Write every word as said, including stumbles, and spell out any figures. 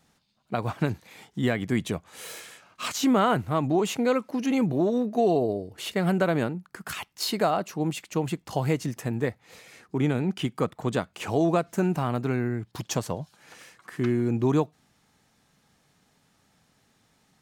라고 하는 이야기도 있죠. 하지만 무엇인가를 꾸준히 모으고 실행한다라면 그 가치가 조금씩 조금씩 더해질 텐데 우리는 기껏 고작 겨우 같은 단어들을 붙여서 그 노력